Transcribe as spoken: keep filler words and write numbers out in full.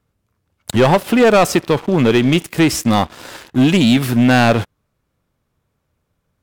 Jag har flera situationer i mitt kristna liv när